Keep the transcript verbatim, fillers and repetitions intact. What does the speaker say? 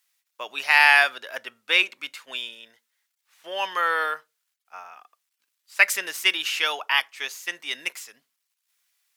but we have a debate between former uh, Sex and the City show actress Cynthia Nixon